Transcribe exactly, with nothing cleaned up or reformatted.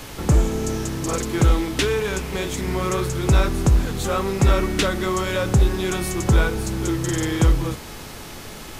Маркером двери отмечен мой рост двенадцать. Шрамы на руках говорят мне не расслабляться, только ее глаза.